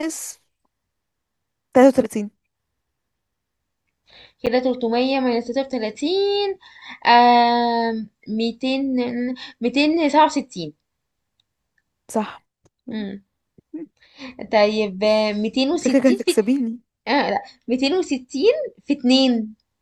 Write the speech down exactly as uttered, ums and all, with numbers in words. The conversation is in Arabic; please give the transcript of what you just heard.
تلاتة وتلاتين. كده تلتمية ماينس تلاتة وتلاتين. آم، ميتين. ميتين سبعة وستين. صح. مم. طيب، آه، ميتين فكرة كانت وستين في. تكسبيني. اه لا، ميتين وستين في اتنين.